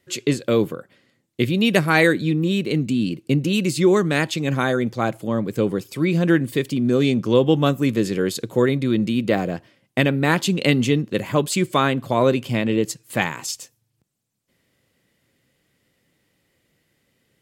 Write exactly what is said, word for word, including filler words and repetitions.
is over. If you need to hire, you need Indeed. Indeed is your matching and hiring platform with over three hundred fifty million global monthly visitors, according to Indeed data, and a matching engine that helps you find quality candidates fast.